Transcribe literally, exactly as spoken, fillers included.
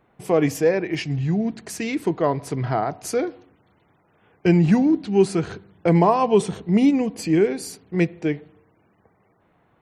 Pharisäer war ein Jude von ganzem Herzen. Ein Jude, wo sich, ein Mann, der sich minutiös mit den